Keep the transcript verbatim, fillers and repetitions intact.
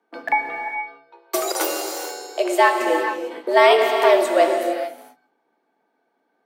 Exactly. Length times width.